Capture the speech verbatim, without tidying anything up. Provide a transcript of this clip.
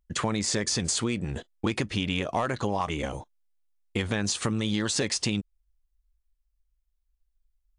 twenty-six in Sweden, Wikipedia article audio. Events from the year sixteen